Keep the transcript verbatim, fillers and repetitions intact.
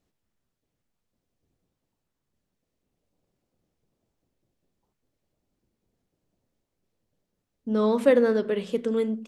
No, Fernando, pero es que tú no entiendes.